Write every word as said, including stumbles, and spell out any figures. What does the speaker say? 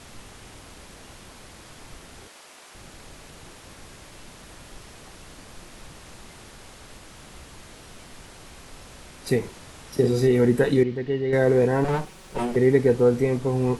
Sí, sí, eso sí, ahorita, y ahorita que llega el verano, es increíble que todo el tiempo es un,